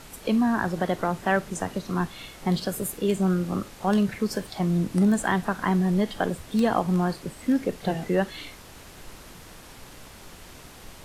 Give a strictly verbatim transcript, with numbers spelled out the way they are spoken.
immer, also bei der Brow Therapy sage ich immer, Mensch, das ist eh so ein, so ein All-Inclusive-Termin. Nimm es einfach einmal mit, weil es dir auch ein neues Gefühl gibt dafür. Ja.